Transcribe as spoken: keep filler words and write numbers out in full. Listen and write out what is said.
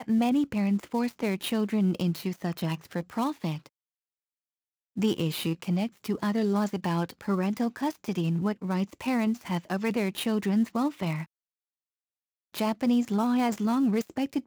many parents force their children into such acts for profit. The issue connects to other laws about parental custody and what rights parents have over their children's welfare. Japanese law has long respected